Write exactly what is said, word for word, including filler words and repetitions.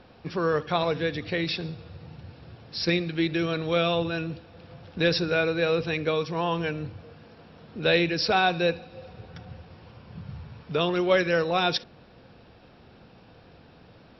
for a college education, seem to be doing well, then this or that or the other thing goes wrong, and they decide that the only way their lives